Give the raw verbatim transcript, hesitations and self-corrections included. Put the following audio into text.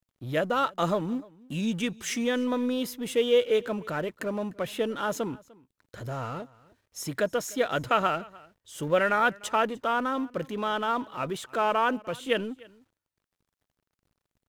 यदा अहम् ईजिप्शियन् मम्मीस् विषये एकं कार्यक्रमं पश्यन् आसं तदा सिकतस्य अधः सुवर्णाच्छादितानां प्रतिमानाम् आविष्कारान् पश्यन्